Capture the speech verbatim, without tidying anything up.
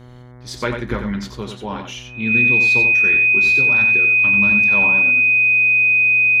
Despite the government's close watch, the illegal salt trade was still active on Lantau Island.